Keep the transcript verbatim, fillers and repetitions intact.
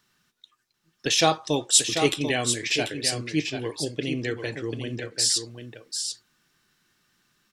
The shop folks the were shop taking folks down their shutters, and people were opening their bedroom windows.